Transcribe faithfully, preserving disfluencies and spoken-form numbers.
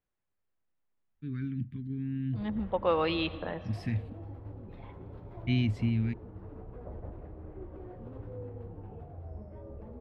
Igual un poco, Es un poco egoísta eso. no sé. Sí, sí,